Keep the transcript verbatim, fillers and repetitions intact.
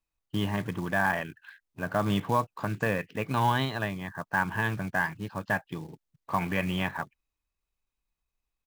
ที่ให้ไปดูได้แล้วก็มีพวกคอนเสิร์ตเล็กน้อยอะไรเงี้ยครับตามห้างต่างๆที่เขาจัดอยู่ของเดือนนี้ครับ